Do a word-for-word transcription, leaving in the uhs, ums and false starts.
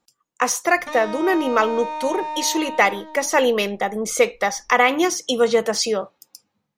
Es tracta d'un animal nocturn i solitari que s'alimenta d'insectes, aranyes i vegetació.